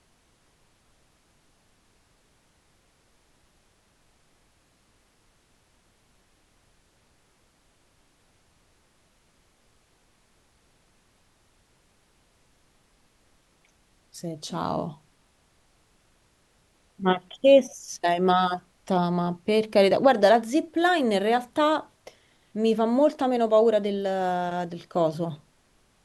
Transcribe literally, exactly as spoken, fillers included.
Sì, ciao. Ma che sei matta? Ma per carità. Guarda, la zipline in realtà mi fa molta meno paura del, del coso.